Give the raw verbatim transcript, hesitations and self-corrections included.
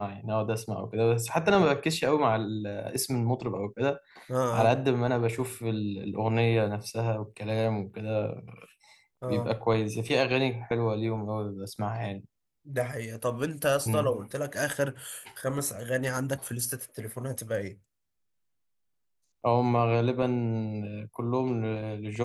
يعني نقعد اسمع وكده. بس حتى انا ما بركزش قوي مع ال- اسم المطرب او كده، اه على اه قد ما انا بشوف ال- الاغنيه نفسها والكلام وكده اه. بيبقى كويس. في اغاني حلوه ليهم قوي بسمعها يعني. ده حقيقة. طب انت يا اسطى لو مم. قلت لك اخر خمس اغاني عندك في لستة التليفون هتبقى ايه؟ هم غالبا كلهم لجون